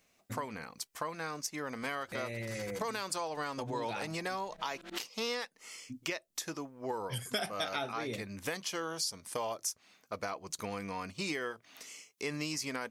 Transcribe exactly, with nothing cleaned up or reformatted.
Pronouns. Pronouns here in America. Hey. Pronouns all around the world. And, you know, I can't get to the world, but I can venture some thoughts about what's going on here in these United